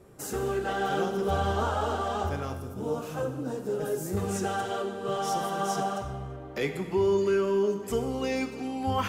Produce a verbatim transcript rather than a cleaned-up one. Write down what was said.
رسول الله محمد رسول الله اقبلي وطلي